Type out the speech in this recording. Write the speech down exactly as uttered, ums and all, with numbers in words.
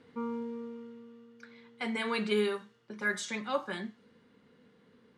And then we do the third string open,